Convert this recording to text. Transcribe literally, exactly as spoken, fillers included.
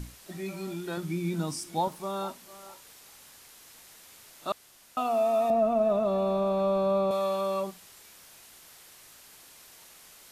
الذين اصطفى